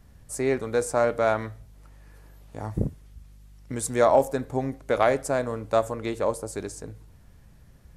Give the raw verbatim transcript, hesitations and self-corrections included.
zählt und deshalb ähm, ja, müssen wir auf den Punkt bereit sein und davon gehe ich aus, dass wir das sind.